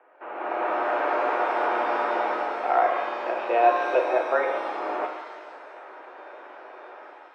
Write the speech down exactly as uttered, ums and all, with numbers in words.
Alright, now see how to split that brake?